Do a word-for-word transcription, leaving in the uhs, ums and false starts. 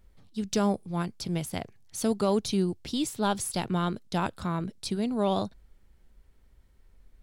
You don't want to miss it. So go to peace love stepmom dot com to enroll.